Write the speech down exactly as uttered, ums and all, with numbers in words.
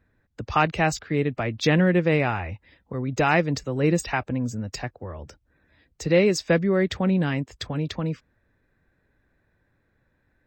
the podcast created by Generative A I, where we dive into the latest happenings in the tech world. Today is February twenty-ninth, twenty twenty-four.